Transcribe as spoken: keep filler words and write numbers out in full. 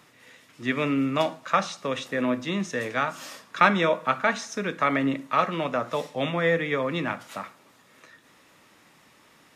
自分の歌手としての人生が神を証しするためにあるのだと思えるようになった。